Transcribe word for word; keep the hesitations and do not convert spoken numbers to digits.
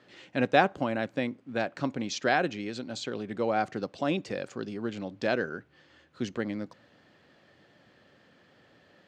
And at that point, I think that company strategy isn't necessarily to go after the plaintiff or the original debtor who's bringing the